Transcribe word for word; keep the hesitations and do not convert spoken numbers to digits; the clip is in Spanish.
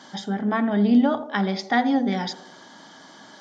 a su hermano Lilo al estadio de Ascot.